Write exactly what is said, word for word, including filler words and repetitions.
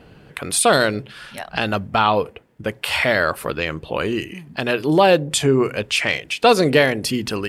concern yeah. and about the care for the employee. And it led to a change. Doesn't guarantee to lead